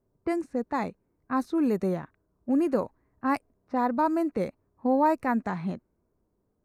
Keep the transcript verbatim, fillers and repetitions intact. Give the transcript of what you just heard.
ᱢᱤᱫᱴᱟᱝ ᱥᱮᱛᱟᱭ ᱟᱹᱥᱩᱞ ᱞᱮᱫᱮᱭᱟ ᱾ ᱩᱱᱤ ᱫᱚ ᱟᱡ ᱪᱟᱨᱣᱟ ᱢᱮᱱᱛᱮ ᱦᱚᱦᱚᱣᱟᱭ ᱠᱟᱱ ᱛᱟᱦᱮᱸᱫ ᱾